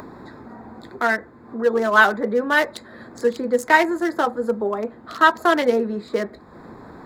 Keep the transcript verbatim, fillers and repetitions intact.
aren't really allowed to do much. So she disguises herself as a boy, hops on a Navy ship,